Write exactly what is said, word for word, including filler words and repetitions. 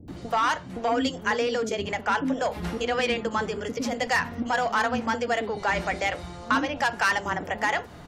War bowling అలేలో జరిగిన కాల్పుల్లో ఇరవై రెండు మంది మృతి చెందగా మరో అరవై మంది వరకు గాయపడ్డారు. అమెరికా కాలమానం ప్రకారం